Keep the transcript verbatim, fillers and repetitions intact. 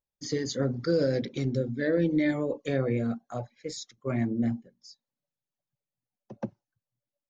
Inferences are good in the very narrow area of histogram methods.